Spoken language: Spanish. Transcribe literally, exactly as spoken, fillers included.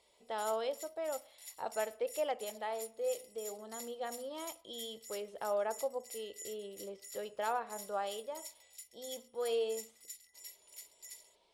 Todo eso, pero aparte que la tienda es de, de una amiga mía y pues ahora como que eh, le estoy trabajando a ella y pues